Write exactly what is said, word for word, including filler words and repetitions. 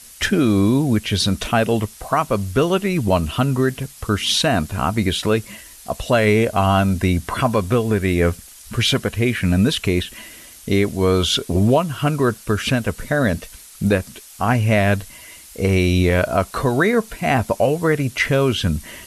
two, which is entitled Probability one hundred percent. Obviously, a play on the probability of precipitation. In this case, it was one hundred percent apparent that I had a, a career path already chosen